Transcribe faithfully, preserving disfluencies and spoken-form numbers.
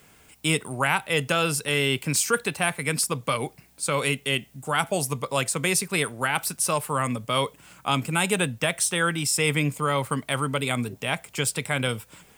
It ra- it does a constrict attack against the boat. So it, it grapples the like so basically it wraps itself around the boat. Um, can I get a dexterity saving throw from everybody on the deck just to kind of